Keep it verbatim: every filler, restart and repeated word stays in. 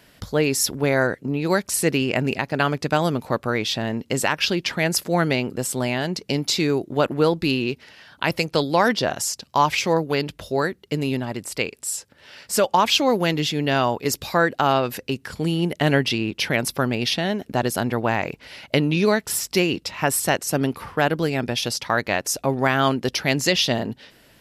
place where New York City and the Economic Development Corporation is actually transforming this land into what will be, I think, the largest offshore wind port in the United States. So offshore wind, as you know, is part of a clean energy transformation that is underway. And New York State has set some incredibly ambitious targets around the transition